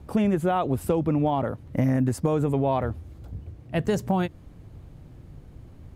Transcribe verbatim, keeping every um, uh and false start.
clean this out with soap and water and dispose of the water. At this point,